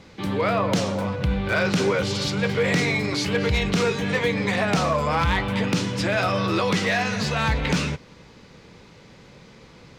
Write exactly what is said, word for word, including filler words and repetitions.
Well, as we're slipping, slipping into a living hell, I can tell, oh yes, I can